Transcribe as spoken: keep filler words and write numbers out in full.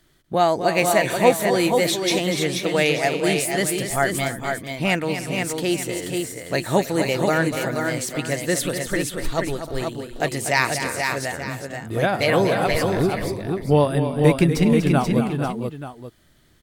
Well, like I said, hopefully this changes the way at least this department handles these cases. Like, hopefully they learned from this, because this was pretty publicly a disaster for them. Yeah, they don't. Well, and they continue to not look.